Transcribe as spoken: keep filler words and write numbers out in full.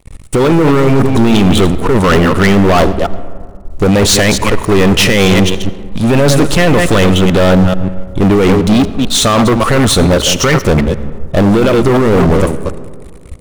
filling the room with gleams of quivering green light. Then they sank quickly and changed, even as the candle flames had done, into a deep, somber crimson that strengthened and lit up the room with a